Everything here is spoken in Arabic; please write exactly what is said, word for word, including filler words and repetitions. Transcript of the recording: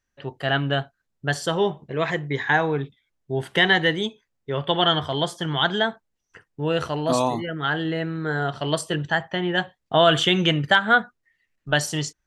والكلام ده. بس اهو الواحد بيحاول. وفي كندا دي يعتبر انا خلصت المعادلة، وخلصت ايه اه. يا معلم، آه، خلصت البتاع التاني ده، اه الشنجن بتاعها. بس